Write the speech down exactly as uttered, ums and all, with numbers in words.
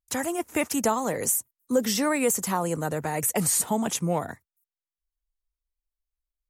starting at fifty dollars. Luxurious Italian leather bags, and so much more.